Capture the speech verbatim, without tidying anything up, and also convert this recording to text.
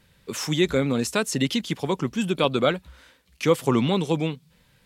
fouiller quand même dans les stats, c'est l'équipe qui provoque le plus de pertes de balles, qui offre le moins de rebonds